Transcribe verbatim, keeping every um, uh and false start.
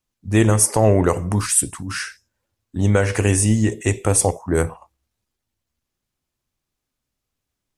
Dès l'instant où leurs bouches se touchent, l'image grésille et passe en couleur.